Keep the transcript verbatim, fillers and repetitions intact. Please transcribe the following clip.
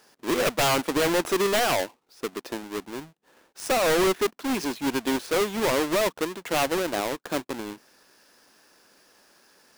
"We are bound for the Emerald City now," said the Tin Woodman. "So, if it pleases you to do so, you are welcome to travel in our company."